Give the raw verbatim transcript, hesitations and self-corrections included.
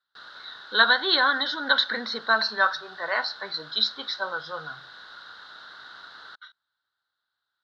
La badia n'és un dels principals llocs d'interès paisatgístics de la zona.